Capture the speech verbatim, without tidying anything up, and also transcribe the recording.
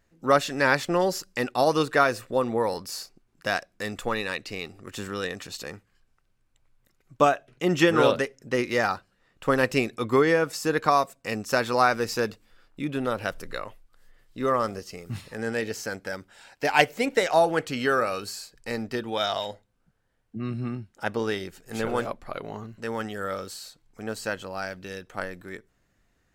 Russian nationals, and all those guys won Worlds that in twenty nineteen, which is really interesting. But in general, really? they, they yeah, twenty nineteen, Uguev, Sidakov, and Sadulayev, they said, you do not have to go. You are on the team. And then they just sent them. They, I think they all went to Euros and did well, mm-hmm. I believe. And sure, they won, probably won. They won Euros. We know Sadulayev did, probably agree.